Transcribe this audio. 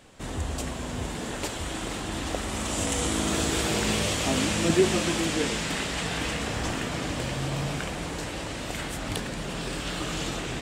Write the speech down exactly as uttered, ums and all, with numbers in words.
नदी पद्धतीचे